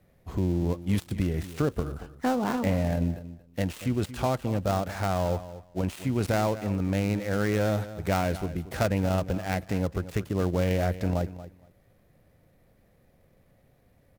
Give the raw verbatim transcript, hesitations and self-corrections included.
who used to be a stripper. Oh, wow. And and she was talking about how when she was out in the main area, the guys would be cutting up and acting a particular way, acting like